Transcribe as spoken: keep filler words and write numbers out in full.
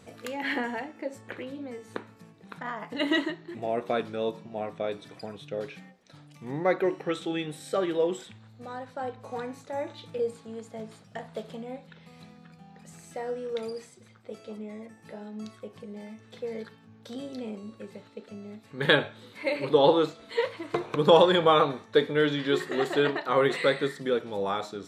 Yeah, because cream is fat. Modified milk, modified cornstarch, microcrystalline cellulose. Modified cornstarch is used as a thickener. Cellulose is a thickener. Gum thickener. Carrageenan is a thickener. Man, with all this, with all the amount of thickeners you just listed, I would expect this to be like molasses.